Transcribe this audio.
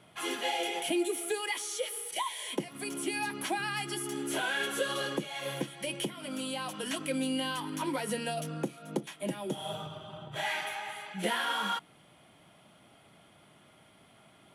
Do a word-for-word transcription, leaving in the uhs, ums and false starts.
Can you feel that shift? Every tear I cry just turns to a gift. They counted me out, but look at me now. I'm rising up, and I won't back down.